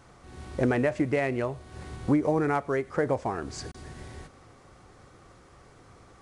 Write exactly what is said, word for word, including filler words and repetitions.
and my nephew Daniel, we own and operate Craigle Farms.